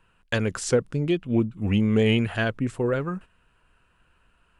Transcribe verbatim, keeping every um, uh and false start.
and accepting it would remain happy forever?